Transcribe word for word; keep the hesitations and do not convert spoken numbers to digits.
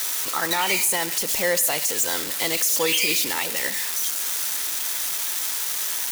are not exempt to parasitism and exploitation either.